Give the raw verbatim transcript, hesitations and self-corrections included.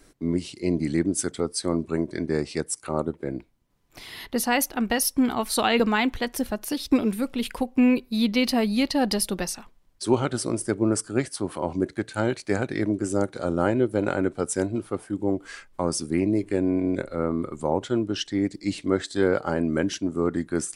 mich in die Lebenssituation bringt, in der ich jetzt gerade bin. Das heißt, am besten auf so Allgemeinplätze verzichten und wirklich gucken, je detaillierter, desto besser. So hat es uns der Bundesgerichtshof auch mitgeteilt. Der hat eben gesagt, alleine wenn eine Patientenverfügung aus wenigen ähm, Worten besteht, ich möchte ein menschenwürdiges